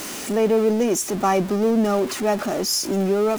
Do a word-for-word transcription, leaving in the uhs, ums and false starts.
later released by Blue Note Records in Europe